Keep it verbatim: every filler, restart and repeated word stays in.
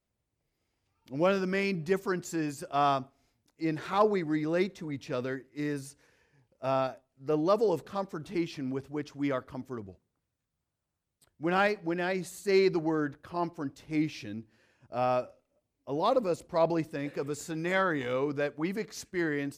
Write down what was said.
And one of the main differences uh, in how we relate to each other is uh, the level of confrontation with which we are comfortable. When I, when I say the word confrontation, uh, a lot of us probably think of a scenario that we've experienced